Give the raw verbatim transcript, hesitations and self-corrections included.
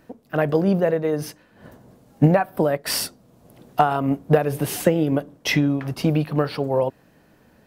And I believe that it is Netflix um, that is the same to the T V commercial world.